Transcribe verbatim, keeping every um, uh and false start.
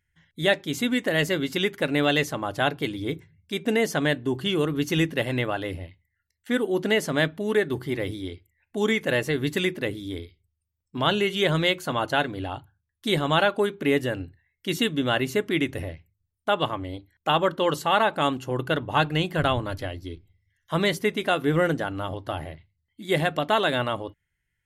या किसी भी तरह से विचलित करने वाले समाचार के लिए कितने समय दुखी और विचलित रहने वाले हैं। फिर उतने समय पूरे दुखी रहिए, पूरी तरह से विचलित रहिए। मान लीजिए हमें एक समाचार मिला कि हमारा कोई प्रियजन किसी बीमारी से पीड़ित है, तब हमें ताबड़तोड़ सारा काम छोड़कर भाग नहीं खड़ा होना चाहिए। हमें स्थिति का विवरण जानना होता है, यह पता लगाना होता